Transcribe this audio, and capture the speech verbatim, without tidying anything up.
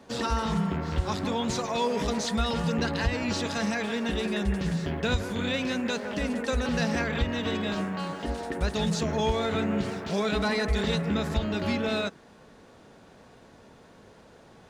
Gaan achter onze ogen smeltende ijzige herinneringen, de wringende, tintelende herinneringen. Met onze oren horen wij het ritme van de wielen.